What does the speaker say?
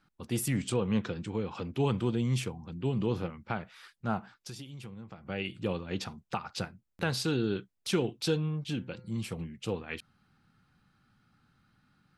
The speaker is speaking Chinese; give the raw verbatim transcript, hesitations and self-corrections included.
D C 宇宙里面可能就会有很多很多的英雄，很多很多的反派，那这些英雄跟反派要来一场大战。但是就真日本英雄宇宙来说，